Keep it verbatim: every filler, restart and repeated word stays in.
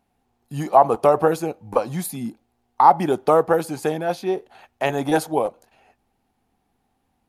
you I'm the third person, but you see, I be the third person saying that shit, and then guess what?